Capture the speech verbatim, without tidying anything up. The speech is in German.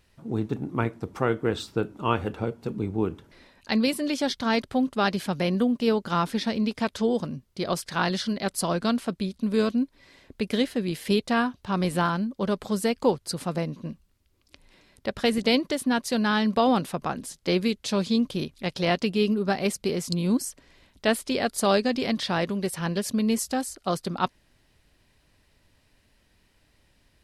We didn't make the progress that I had hoped that we would. Ein wesentlicher Streitpunkt war die Verwendung geografischer Indikatoren, die australischen Erzeugern verbieten würden, Begriffe wie Feta, Parmesan oder Prosecco zu verwenden. Der Präsident des Nationalen Bauernverbands, David Chohinke, erklärte gegenüber S B S News, dass die Erzeuger die Entscheidung des Handelsministers aus dem Ab